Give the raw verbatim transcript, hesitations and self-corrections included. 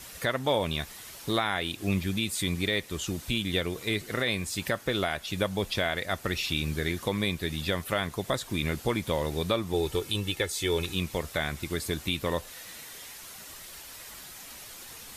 Carbonia. L'A I, un giudizio indiretto su Pigliaru e Renzi, Cappellacci da bocciare a prescindere. Il commento è di Gianfranco Pasquino, il politologo, dal voto indicazioni importanti. Questo è il titolo.